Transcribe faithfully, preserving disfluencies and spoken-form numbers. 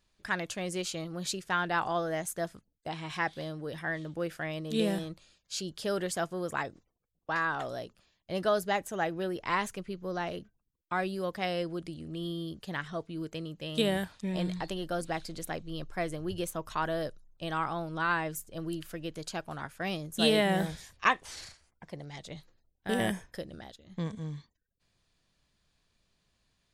kind of transition when she found out all of that stuff that had happened with her and the boyfriend, and yeah. then she killed herself. It was like, wow, like, and it goes back to like really asking people like, are you okay? What do you need? Can I help you with anything? Yeah. Mm. And I think it goes back to just like being present. We get so caught up in our own lives and we forget to check on our friends. Like, yeah. I, I couldn't imagine. Yeah. I couldn't imagine. Mm-mm.